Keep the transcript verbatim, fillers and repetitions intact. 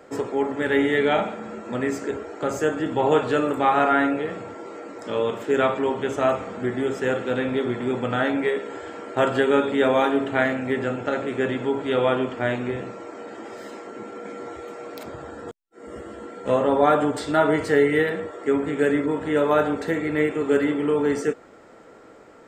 Support में रहिएगा। मनीष कश्यप जी बहुत जल्द बाहर आएंगे और फिर आप लोगों के साथ वीडियो शेयर करेंगे, वीडियो बनाएंगे, हर जगह की आवाज़ उठाएंगे, जनता की, गरीबों की आवाज़ उठाएंगे। और आवाज़ उठना भी चाहिए, क्योंकि गरीबों की आवाज़ उठेगी नहीं तो गरीब लोग ऐसे